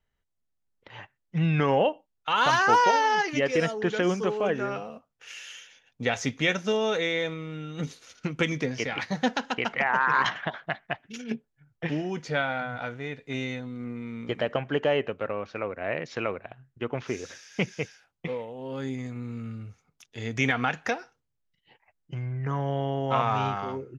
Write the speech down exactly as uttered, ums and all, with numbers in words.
No, tampoco. ¡Ah! Me Ya queda tienes tu una segundo fallo. sola. Ya, si pierdo, em, ¿Qué penitencia. te, qué te, ah. Pucha, a ver, Que está em, complicadito, pero se logra, ¿eh? Se logra. Yo confío. oh, em, eh, Dinamarca. No, Ah, amigo.